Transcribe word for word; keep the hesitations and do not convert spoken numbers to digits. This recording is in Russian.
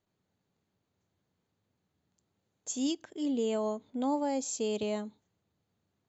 тиг и лео новая серия